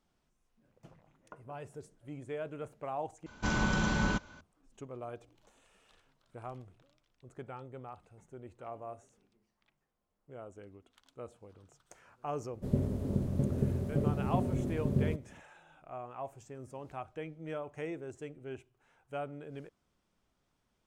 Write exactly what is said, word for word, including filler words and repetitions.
Ich weiß, dass, wie sehr du das brauchst. Es tut mir leid. Wir haben uns Gedanken gemacht, dass du nicht da warst. Ja, sehr gut. Das freut uns. Also, wenn man an Auferstehung denkt, äh, Auferstehungssonntag, denken wir, okay, wir, singen, wir werden in dem